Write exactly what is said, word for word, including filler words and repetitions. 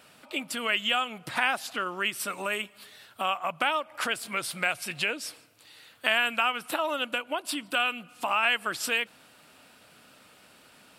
Talking to a young pastor recently uh, about Christmas messages, and I was telling him that once you've done five or six,